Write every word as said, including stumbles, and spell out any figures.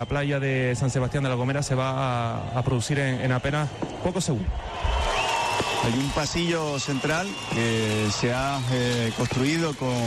La playa de San Sebastián de la Gomera se va a, a producir en, en apenas pocos segundos. Hay un pasillo central que se ha eh, construido con